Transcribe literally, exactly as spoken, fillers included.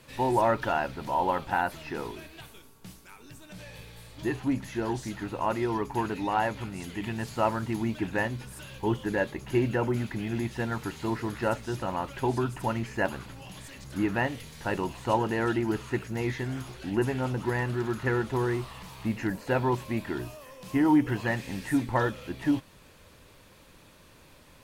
Full archives of all our past shows. This week's show features audio recorded live from the Indigenous Sovereignty Week event hosted at the K W Community Center for Social Justice on October twenty-seventh. The event, titled Solidarity with Six Nations, Living on the Grand River Territory, featured several speakers. Here we present in two parts the two